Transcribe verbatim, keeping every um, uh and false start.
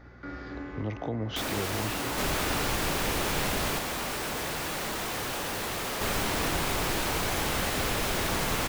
Наркомовские маршруты.